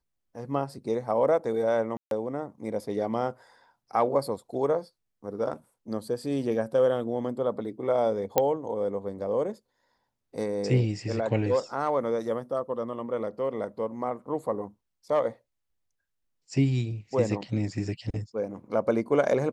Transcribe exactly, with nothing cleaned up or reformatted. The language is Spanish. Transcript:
Es más, si quieres ahora, te voy a dar el nombre de una. Mira, se llama Aguas Oscuras, ¿verdad? No sé si llegaste a ver en algún momento la película de Hall o de Los Vengadores. Eh, Sí, sí el sé cuál actor, es. ah, bueno, ya me estaba acordando el nombre del actor, el actor Mark Ruffalo, ¿sabes? Sí, sí sé Bueno, quién es, sí sé quién es. bueno, la película, él es el